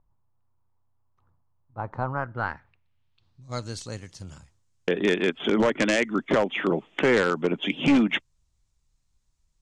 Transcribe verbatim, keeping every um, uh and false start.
by Conrad Black. More of this later tonight. It, it's like an agricultural fair, but it's a huge